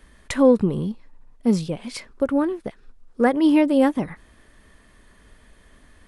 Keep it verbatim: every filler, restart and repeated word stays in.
told me, as yet, but one of them. Let me hear the other.